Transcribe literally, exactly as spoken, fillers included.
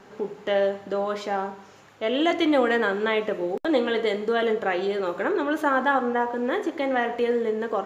പുട്ട്, ദോശ എല്ലാത്തിൻ്റെ കൂടെ നന്നായിട്ട് പോകും. നിങ്ങളിത് എന്തുവായാലും ട്രൈ ചെയ്ത് നോക്കണം. നമ്മൾ സാധാ ഉണ്ടാക്കുന്ന ചിക്കൻ വരട്ടിയതിൽ നിന്ന്